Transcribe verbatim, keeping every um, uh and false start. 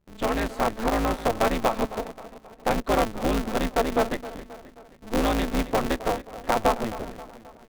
ଜଣେ ସାଧାରଣ ସବାରି ବାହକ ତାଙ୍କର ଭୁଲ ଧରିପାରିବା ଦେଖି ଗୁଣନିଧି ପଣ୍ଡିତ କାବା ହୋଇଗଲେ।